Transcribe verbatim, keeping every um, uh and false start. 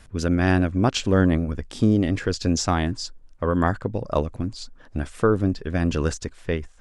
was a man of much learning with a keen interest in science, a remarkable eloquence, and a fervent evangelistic faith.